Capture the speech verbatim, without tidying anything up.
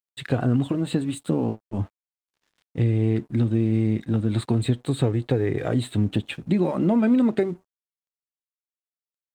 Chica, a lo mejor no sé si has visto eh, lo de lo de los conciertos ahorita de ay, este muchacho. Digo, no, a mí no me caen